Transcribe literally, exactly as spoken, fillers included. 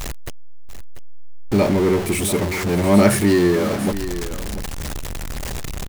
لا ما جربتش بصراحة، يعني هو انا اخري